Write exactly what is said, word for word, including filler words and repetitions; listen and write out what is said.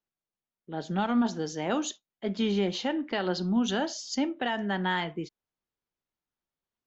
Les normes de Zeus exigeixen que les muses sempre han d'anar a distància.